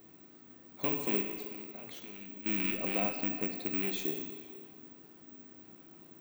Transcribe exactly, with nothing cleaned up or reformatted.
Hopefully this will actually be a lasting fix to the issue.